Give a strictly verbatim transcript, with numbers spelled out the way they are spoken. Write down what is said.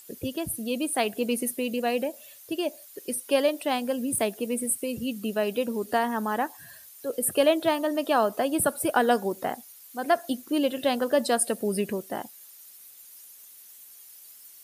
तो ठीक है, ये भी साइड के बेसिस पे ही डिवाइड है। ठीक है, तो स्केलेन ट्रायंगल भी साइड के बेसिस पे ही डिवाइडेड होता है हमारा। तो स्केलेन ट्रायंगल में क्या होता है, ये सबसे अलग होता है, मतलब इक्विलेटरल ट्रायंगल का जस्ट अपोजिट होता है।